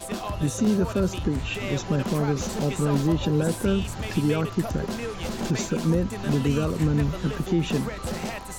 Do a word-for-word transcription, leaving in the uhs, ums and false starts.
You see the first page is my father's authorization letter to the architect to submit the development application.